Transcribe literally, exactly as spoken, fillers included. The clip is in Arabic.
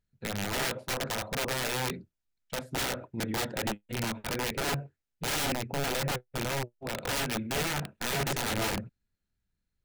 لما هو اتفرج على كوره بقى ايه، شاف بقى فيديوهات قديمه وحاجه زي كده، يعني كل واحد اللي هو هو اللي بيبيع عايز يلعب.